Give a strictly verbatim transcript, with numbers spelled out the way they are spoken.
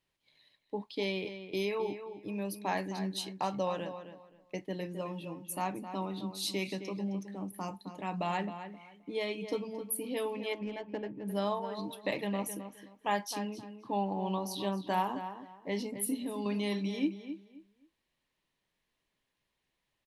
Porque eu e meus pais, a gente adora ver televisão junto, sabe? Então a gente chega todo mundo cansado do trabalho e aí todo mundo se reúne ali na televisão, a gente pega nosso pratinho com o nosso jantar, a gente se reúne ali